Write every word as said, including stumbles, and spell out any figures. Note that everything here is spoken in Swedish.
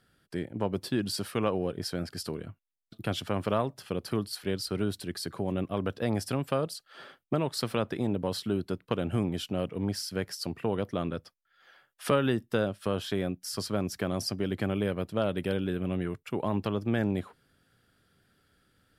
Det var betydelsefulla år i svensk historia. Kanske framförallt för att Hultsfreds- och rusdrycksikonen Albert Engström föds, men också för att det innebar slutet på den hungersnöd och missväxt som plågat landet. För lite, för sent, så svenskarna som ville kunna leva ett värdigare liv än de gjort, och antalet människor